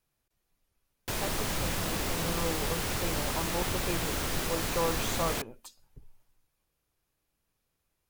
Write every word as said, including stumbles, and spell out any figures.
Patrick Swayze in the role of Dana on both occasions was George Sargent.